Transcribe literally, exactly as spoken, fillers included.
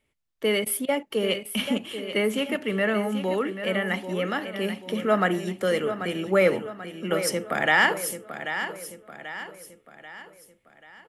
Te decía que, te decía que primero en un bowl eran las yemas, que es, que es lo amarillito del, del huevo. Lo separás